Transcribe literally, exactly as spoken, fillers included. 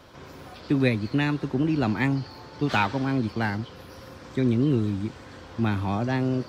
Tôi về Việt Nam tôi cũng đi làm ăn, tôi tạo công ăn việc làm cho những người mà họ đang